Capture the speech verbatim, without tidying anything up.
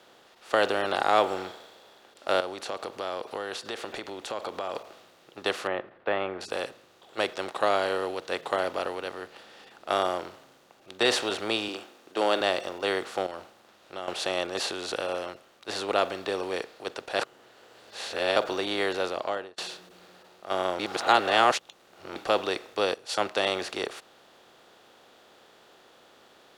further in the album, uh, we talk about, or it's different people who talk about different things that make them cry or what they cry about or whatever. Um, this was me doing that in lyric form. You know what I'm saying? This is uh, this is what I've been dealing with with the past couple of years as an artist. Um, not now in public, but some things get